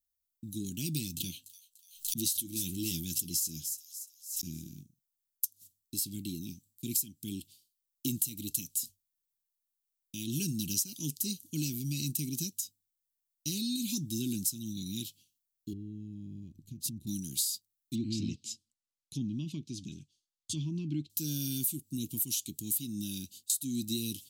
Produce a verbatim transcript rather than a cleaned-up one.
går deg bedre hvis du greier å leve etter disse, uh, disse verdiene. For eksempel integritet. Uh, lønner det seg alltid å leve med integritet? Eller hadde det lønt seg noen ganger å cut some corners, og jukse mm. litt? Kommer man faktisk bedre? Så han har brukt uh, fjorten år på å forske på å finne studier,